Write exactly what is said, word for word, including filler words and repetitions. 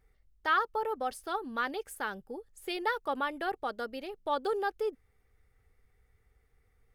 ତା'ପର ବର୍ଷ ମାନେକ୍‌ଶା'ଙ୍କୁ ସେନା କମାଣ୍ଡର ପଦବୀରେ ପଦୋନ୍ନତି ।